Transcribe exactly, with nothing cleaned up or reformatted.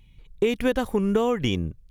এইটো এটা সুন্দৰ দিন